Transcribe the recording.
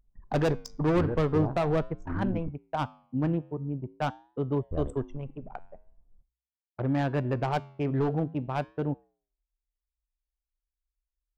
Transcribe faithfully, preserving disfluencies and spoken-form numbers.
अगर रोड पर डुलता हुआ किसान नहीं दिखता, मणिपुर नहीं दिखता, तो दोस्तों सोचने की बात है। और मैं अगर लद्दाख के लोगों की बात करूं,